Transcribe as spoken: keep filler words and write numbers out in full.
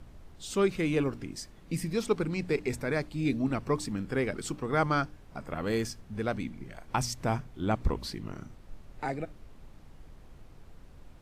Soy Heiel Ortiz y si Dios lo permite estaré aquí en una próxima entrega de su programa A Través de la Biblia. Hasta la próxima. Agra